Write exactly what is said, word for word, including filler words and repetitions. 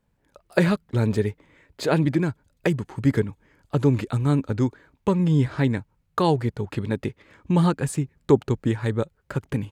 ꯑꯩꯍꯥꯛ ꯂꯥꯟꯖꯔꯦ, ꯆꯥꯟꯕꯤꯗꯨꯅ ꯑꯩꯕꯨ ꯐꯨꯕꯤꯒꯅꯨ꯫ ꯑꯗꯣꯝꯒꯤ ꯑꯉꯥꯡ ꯑꯗꯨ ꯄꯪꯉꯤ ꯍꯥꯏꯅ ꯀꯥꯎꯒꯦ ꯇꯧꯈꯤꯕ ꯅꯠꯇꯦ꯫ ꯃꯍꯥꯛ ꯑꯁꯤ ꯇꯣꯞ-ꯇꯣꯞꯄꯤ ꯍꯥꯏꯕ ꯈꯛꯇꯅꯤ꯫